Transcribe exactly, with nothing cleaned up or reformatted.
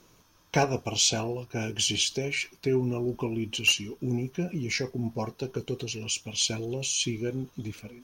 Cada parcel·la que existeix té una localització única i això comporta que totes les parcel·les siguen diferents.